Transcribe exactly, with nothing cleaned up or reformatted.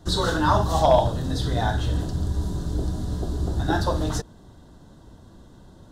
sort of an alcohol in this reaction, and that's what makes it